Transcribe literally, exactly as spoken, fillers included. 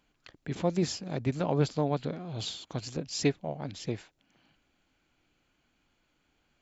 Before this I did not always know what was considered safe or unsafe